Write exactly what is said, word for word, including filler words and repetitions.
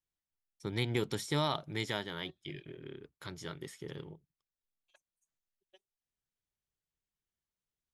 その燃料としてはメジャーじゃないっていう感じなんですけれども。